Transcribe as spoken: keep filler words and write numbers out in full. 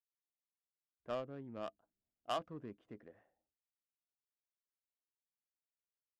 ただいま、後で来てくれ。